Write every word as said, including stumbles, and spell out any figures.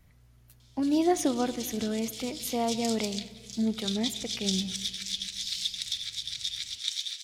Unido a su borde suroeste se halla Urey, mucho más pequeño.